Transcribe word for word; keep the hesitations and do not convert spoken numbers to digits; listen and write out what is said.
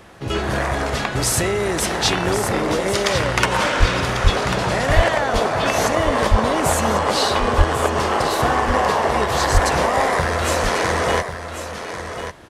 Who says she knows me well? And I'll send a message to find out if she's talked.